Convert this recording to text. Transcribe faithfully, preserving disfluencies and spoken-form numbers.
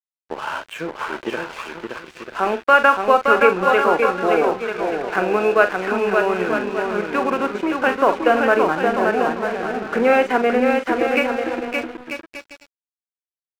아주 굴비라 굴비라 방바닥과 벽에 문제가 없고 방문과 창문 그쪽으로도 침입할 수 없다는 말이 맞는 거고 그녀의 자매는 쉽게